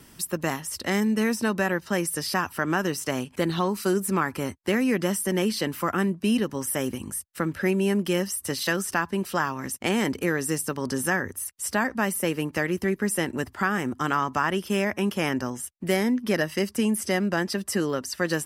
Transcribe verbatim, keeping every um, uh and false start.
It's the best, and there's no better place to shop for Mother's Day than Whole Foods Market. They're your destination for unbeatable savings, from premium gifts to show-stopping flowers and irresistible desserts. Start by saving thirty-three percent with Prime on all body care and candles. Then get a fifteen-stem bunch of tulips for just